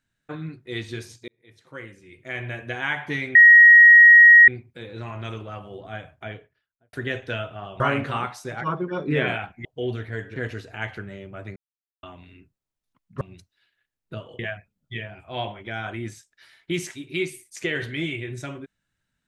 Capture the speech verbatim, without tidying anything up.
is just it's crazy, and the, the acting is on another level. I I forget the uh, Brian Cox, the actor, about? Yeah. yeah, older character, character's actor name. I think. Um, the, yeah, yeah. Oh my God, he's he's he scares me in some of the